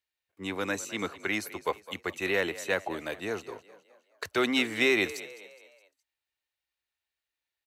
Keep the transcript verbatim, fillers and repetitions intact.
невыносимых приступов и потеряли всякую надежду, кто не верит в